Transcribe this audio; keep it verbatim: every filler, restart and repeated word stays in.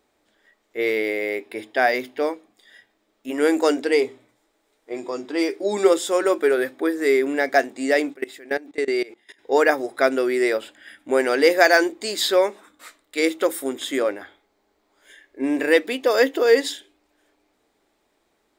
eh, que está esto. Y no encontré. Encontré uno solo, pero después de una cantidad impresionante de horas buscando videos. Bueno, les garantizo que esto funciona. Repito, esto es